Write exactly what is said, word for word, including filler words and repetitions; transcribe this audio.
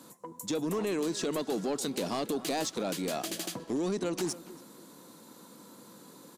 जब उन्होंने रोहित शर्मा को वॉटसन के हाथों कैच करा दिया, रोहित अड़तीस